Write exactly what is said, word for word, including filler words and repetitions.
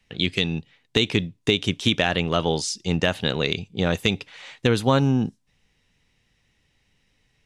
You can, they could, they could keep adding levels indefinitely. You know, I think there was one,